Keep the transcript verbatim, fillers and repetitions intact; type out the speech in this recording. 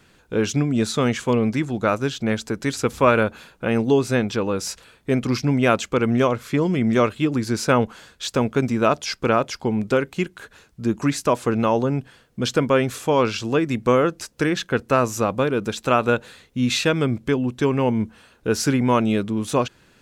As nomeações foram divulgadas nesta terça-feira em Los Angeles. Entre os nomeados para melhor filme e melhor realização estão candidatos esperados como Dunkirk, de Christopher Nolan, mas também foge Lady Bird, Três Cartazes à Beira da Estrada e Chama-me pelo Teu Nome. A cerimónia dos Oscars